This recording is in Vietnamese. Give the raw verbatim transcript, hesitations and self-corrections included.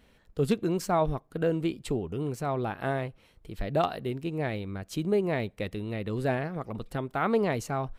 Tổ chức đứng sau hoặc cái đơn vị chủ đứng đằng sau là ai thì phải đợi đến cái ngày mà chín mươi ngày kể từ ngày đấu giá hoặc là một trăm tám mươi ngày sau